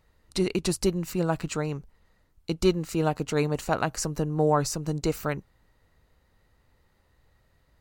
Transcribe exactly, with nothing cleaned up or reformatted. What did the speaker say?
It just didn't feel like a dream. It didn't feel like a dream. It felt like something more, something different.